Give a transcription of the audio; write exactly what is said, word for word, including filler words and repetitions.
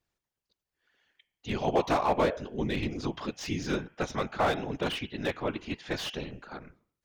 Die Roboter arbeiten ohnehin so präzise, dass man keinen Unterschied in der Qualität feststellen kann.